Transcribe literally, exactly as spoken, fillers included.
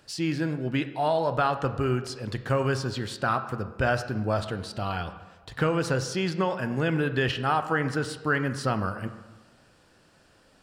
season will be all about the boots, and Tecovas is your stop for the best in Western style. Tecovas has seasonal and limited edition offerings this spring and summer, and